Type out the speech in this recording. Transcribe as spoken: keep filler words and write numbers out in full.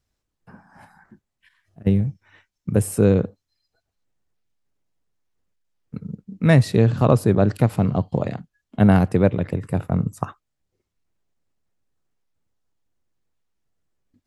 ايوه. بس ماشي خلاص، يبقى الكفن اقوى يعني. انا هعتبر لك الكفن صح.